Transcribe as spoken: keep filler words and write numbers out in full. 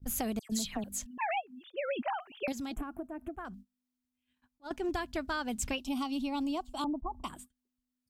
episode in the shorts. Here's my talk with Doctor Bob. Welcome, Doctor Bob. It's great to have you here on the on the podcast.